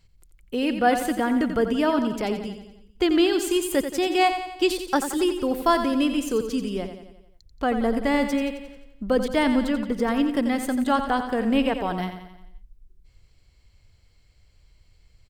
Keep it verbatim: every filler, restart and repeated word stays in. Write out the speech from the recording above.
एह् बरसगंढ बधिया होनी चाहिदी ते में उस्सी सच्चें गै किश असली तोह्फा देने दी सोची दी ऐ, पर लगदा ऐ जे बजटै मूजब डिजाइन कन्नै समझौता करने गै पौना ऐ।